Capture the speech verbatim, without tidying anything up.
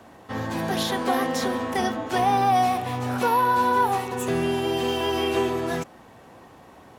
Вперше бачу тебе, хотіла.